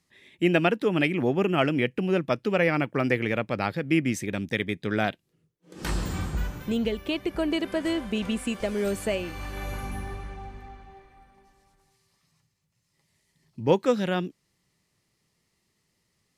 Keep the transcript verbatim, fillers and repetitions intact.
இந்த மருத்துவமனையில் ஒவ்வொரு நாளும் எட்டு முதல் பத்து வரையான குழந்தைகள் இறப்பதாக பிபிசியிடம் தெரிவித்துள்ளார். நீங்கள் கேட்டுக்கொண்டிருப்பது பிபிசி தமிழோசை. போகோ ஹராம்